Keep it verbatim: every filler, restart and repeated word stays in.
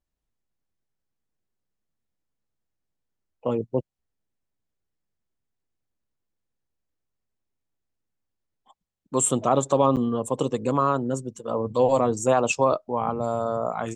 طيب بص. بص انت عارف طبعا فترة الجامعة الناس بتبقى بتدور على ازاي على شقق وعلى عايزين